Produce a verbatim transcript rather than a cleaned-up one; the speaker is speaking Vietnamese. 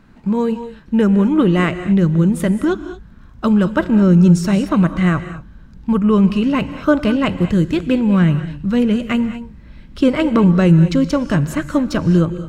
môi, nửa muốn lùi lại, nửa muốn dấn bước. Ông Lộc bất ngờ nhìn xoáy vào mặt Thảo. Một luồng khí lạnh hơn cái lạnh của thời tiết bên ngoài vây lấy anh, khiến anh bồng bềnh trôi trong cảm giác không trọng lượng.